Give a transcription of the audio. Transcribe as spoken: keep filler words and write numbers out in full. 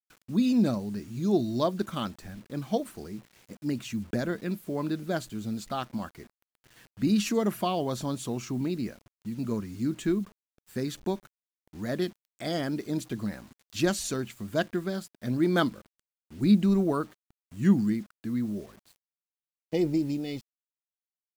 We know that you'll love the content, and hopefully it makes you better informed investors in the stock market. Be sure to follow us on social media. You can go to YouTube, Facebook, Reddit, and Instagram. Just search for VectorVest, and remember, we do the work, you reap the rewards. Hey, V V Nation.